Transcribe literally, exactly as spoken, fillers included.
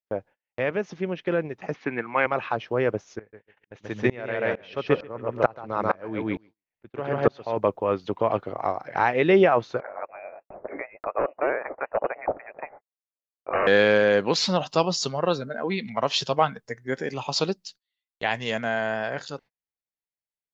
هي بس في مشكلة إن تحس إن المَيّة مالحة شوية، بس بس الدنيا رايقة، الشاطئ الرملة بتاعته ناعمة أوي، بتروح أنت وأصحابك وأصدقائك ع عائلية أو ص آآ بُص، أنا رُحتها بس مرّة زمان أوي، ما أعرفش طبعًا التجديدات إيه اللي حصلت، يعني أنا آخر